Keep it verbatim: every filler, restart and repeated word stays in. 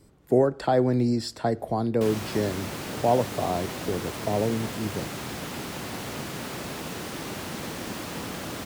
Four Taiwanese taekwondo jin qualified for the following event.